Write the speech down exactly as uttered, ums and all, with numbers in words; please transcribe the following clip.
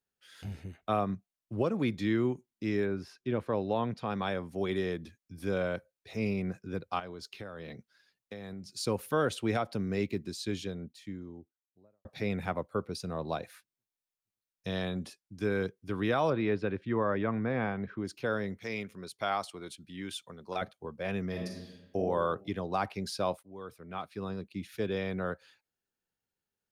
Mhm. Um, what do we do is, you know, for a long time, I avoided the pain that I was carrying. And so, first, we have to make a decision to let our pain have a purpose in our life. And the the reality is that if you are a young man who is carrying pain from his past, whether it's abuse or neglect or abandonment or, you know, lacking self-worth or not feeling like he fit in or